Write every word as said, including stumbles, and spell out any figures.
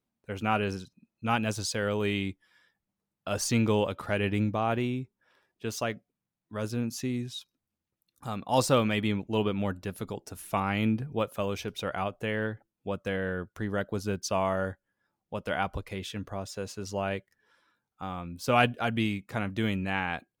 There's not as not necessarily a single accrediting body, just like residencies. Um, also, maybe a little bit more difficult to find what fellowships are out there, what their prerequisites are, what their application process is like. Um, so I'd, I'd be kind of doing that